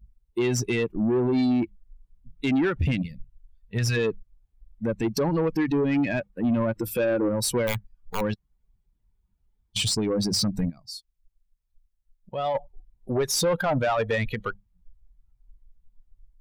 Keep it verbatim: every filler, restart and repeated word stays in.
is it really, in your opinion, is it that they don't know what they're doing at, you know, at the Fed or elsewhere, or is it, or is it something else? Well, with Silicon Valley Bank in particular,